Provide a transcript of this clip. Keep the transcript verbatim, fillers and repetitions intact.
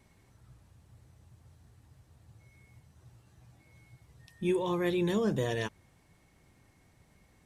You already know about Al.